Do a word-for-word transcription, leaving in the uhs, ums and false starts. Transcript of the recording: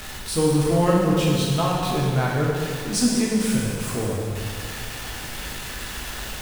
So the form which is not in matter is an infinite form.